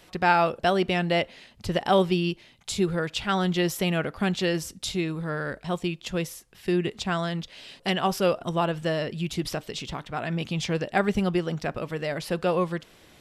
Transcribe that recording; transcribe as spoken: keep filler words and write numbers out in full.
about Belly Bandit to the L V to her challenges, Say No to Crunches, to her healthy choice food challenge, and also a lot of the YouTube stuff that she talked about. I'm making sure that everything will be linked up over there. So go over to